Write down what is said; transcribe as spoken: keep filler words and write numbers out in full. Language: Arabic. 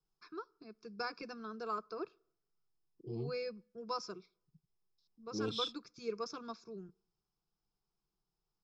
لحمة هي بتتباع كده من عند العطار، و... مم. وبصل. بصل ماشي. برضو كتير، بصل مفروم.